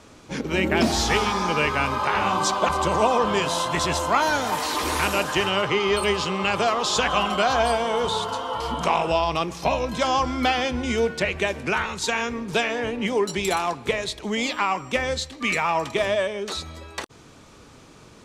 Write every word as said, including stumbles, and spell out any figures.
They can sing, they can dance. After all, miss, this is France, and a dinner here is never second best. Go on, unfold your menu, take a glance, and then you'll be our guest. We, our guest, be our guest.